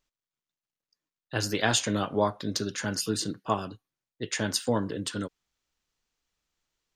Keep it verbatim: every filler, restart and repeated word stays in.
As the astronaut walked into the translucent pod, it transformed into an